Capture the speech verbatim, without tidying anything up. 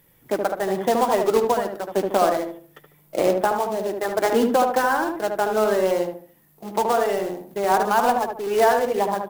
que pertenecemos al grupo de profesores. Eh, estamos desde tempranito acá tratando de un poco de, de armar las actividades y las